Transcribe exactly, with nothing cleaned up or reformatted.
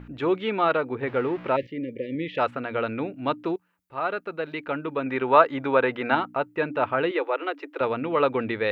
ಜೋಗಿಮಾರ ಗುಹೆಗಳು ಪ್ರಾಚೀನ ಬ್ರಾಹ್ಮಿ ಶಾಸನಗಳನ್ನು ಮತ್ತು ಭಾರತದಲ್ಲಿ ಕಂಡುಬಂದಿರುವ ಇದುವರೆಗಿನ ಅತ್ಯಂತ ಹಳೆಯ ವರ್ಣಚಿತ್ರವನ್ನು ಒಳಗೊಂಡಿವೆ.